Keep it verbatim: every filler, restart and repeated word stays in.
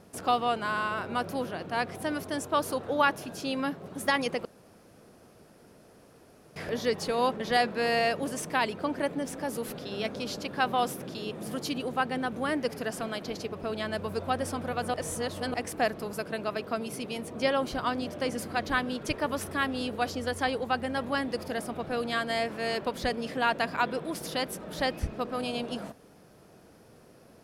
na maturze, tak? Chcemy w ten sposób ułatwić im zdanie tego życiu, żeby uzyskali konkretne wskazówki, jakieś ciekawostki, zwrócili uwagę na błędy, które są najczęściej popełniane, bo wykłady są prowadzone przez ekspertów z Okręgowej Komisji, więc dzielą się oni tutaj ze słuchaczami ciekawostkami, właśnie zwracają uwagę na błędy, które są popełniane w poprzednich latach, aby ustrzec przed popełnieniem ich